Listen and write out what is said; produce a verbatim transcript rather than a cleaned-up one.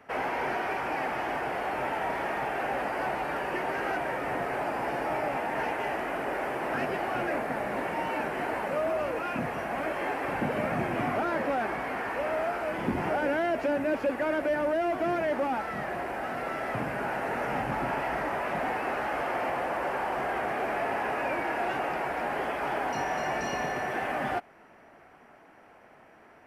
And this is going to be a real Donnybrook.